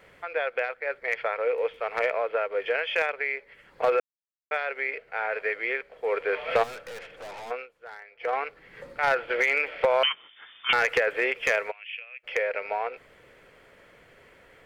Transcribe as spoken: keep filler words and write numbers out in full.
من در برخی از محورهای استانهای آذربایجان شرقی، آذربایجان غربی، اردبیل، کردستان، اصفهان، زنجان، قزوین، فارس مرکزی، کرمانشاه، کرمان